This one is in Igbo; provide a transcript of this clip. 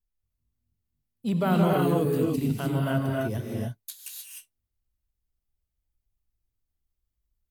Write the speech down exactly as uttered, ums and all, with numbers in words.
ibe anọ were okirikiri anọ n'akụkụ ya